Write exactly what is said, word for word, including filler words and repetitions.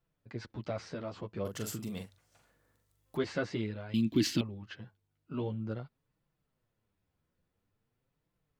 che sputasse la sua pioggia su di me. Questa sera, in questa luce, Londra